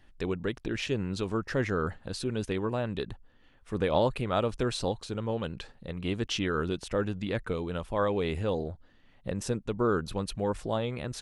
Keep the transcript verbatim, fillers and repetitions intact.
they would break their shins over treasure as soon as they were landed, for they all came out of their sulks in a moment, and gave a cheer that started the echo in a faraway hill, and sent the birds once more flying and